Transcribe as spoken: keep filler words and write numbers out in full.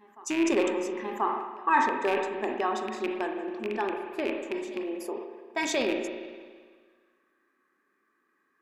经济的重新开放，二手车成本飙升是本轮通胀的最初始因素，但是以